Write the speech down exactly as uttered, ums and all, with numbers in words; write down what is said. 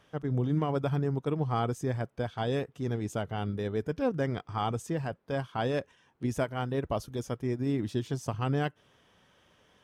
අපි මුලින්ම අවධානය යොමු කරමු හාරසිය හැත්තෑ හය කියන වීසා කාණ්ඩය වෙතට. දැන් හාරසිය හැත්තෑ හය වීසා කාණ්ඩයට පසුගිය සතියේදී විශේෂ සහනයක්